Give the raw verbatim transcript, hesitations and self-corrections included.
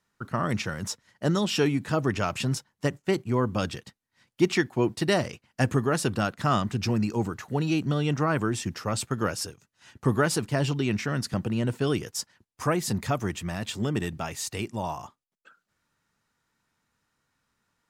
for car insurance, and they'll show you coverage options that fit your budget. Get your quote today at Progressive dot com to join the over twenty-eight million drivers who trust Progressive. Progressive Casualty Insurance Company and Affiliates. Price and coverage match limited by state law.